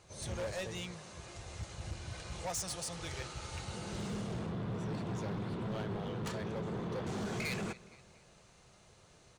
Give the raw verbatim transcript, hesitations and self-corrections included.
sur le heading trois cent soixante degrés. C'est qu'ils arrivent vraiment à